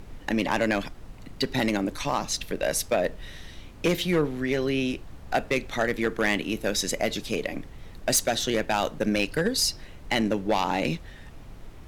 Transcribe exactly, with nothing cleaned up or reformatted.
I mean, I don't know, depending on the cost for this, but if you're really, a big part of your brand ethos is educating, especially about the makers and the why,